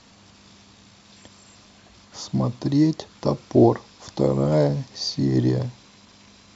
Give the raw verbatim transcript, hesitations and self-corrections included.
смотреть топор вторая серия